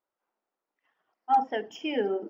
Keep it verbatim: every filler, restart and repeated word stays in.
Also, too,